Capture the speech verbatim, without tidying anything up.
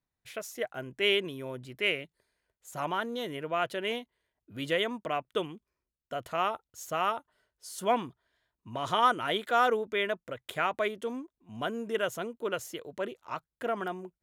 वर्षस्य अन्ते नियोजिते सामान्यनिर्वाचने विजयं प्राप्तुं, तथा सा स्वं महानायिकारूपेण प्रख्यापयितुं मन्दिरसङ्कुलस्य उपरि आक्रमणं कृतवती।